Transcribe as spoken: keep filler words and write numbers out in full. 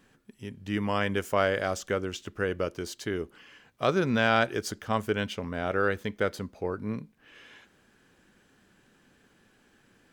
Do you mind if I ask others to pray about this too? Other than that, it's a confidential matter. I think that's important.